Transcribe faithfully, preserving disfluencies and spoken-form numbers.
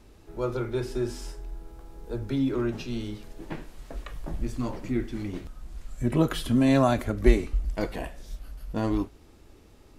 Whether this is a B or a G is not clear to me. It looks to me like a B. Okay. Then we'll